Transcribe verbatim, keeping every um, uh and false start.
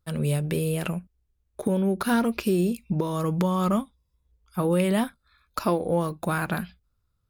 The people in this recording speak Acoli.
wi abiro kun wukato ki boroboro awela ka wu o agwata.